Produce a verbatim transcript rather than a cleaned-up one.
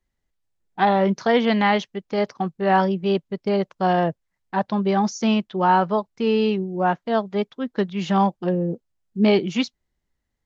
À un très jeune âge, peut-être, on peut arriver peut-être euh, à tomber enceinte ou à avorter ou à faire des trucs du genre, euh, mais juste